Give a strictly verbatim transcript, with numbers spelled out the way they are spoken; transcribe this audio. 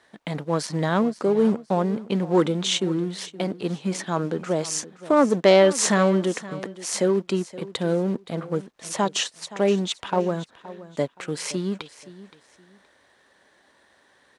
and was now going on in wooden shoes and in his humble dress, for the bell sounded with so deep a tone and with such strange power that proceed